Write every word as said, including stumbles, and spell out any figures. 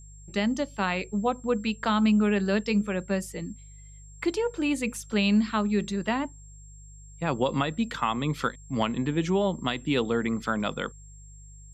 identify what would be calming or alerting for a person. Could you please explain how you do that? Yeah, what might be calming for one individual might be alerting for another.